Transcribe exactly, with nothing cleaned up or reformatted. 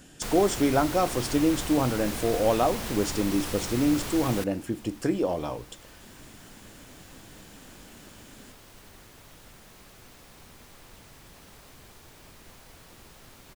Score Sri Lanka first innings two hundred four all out, West Indies first innings two hundred fifty-three all out.